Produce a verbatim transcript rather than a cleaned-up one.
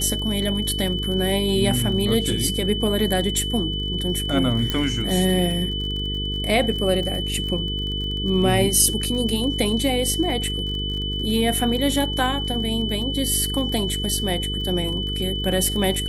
com ele há muito tempo, né? E hum, a família okay. diz que a bipolaridade é tipo um. Então, tipo... Ah, não. Então justo. É, é bipolaridade, tipo um. Mas hum. o que ninguém entende é esse médico. E a família já tá também bem descontente com esse médico também. Porque parece que o médico